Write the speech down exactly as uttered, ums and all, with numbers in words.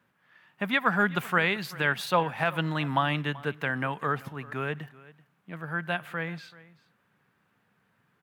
Have you ever heard the phrase, they're so heavenly minded that they're no earthly good? You ever heard that phrase?